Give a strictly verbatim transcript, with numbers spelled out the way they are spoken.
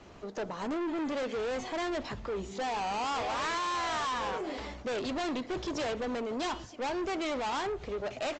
부터 많은 분들에게 사랑을 받고 있어요. 와! 네, 이번 리플 키즈 앨범에는요, Run the Real One, 그리고 At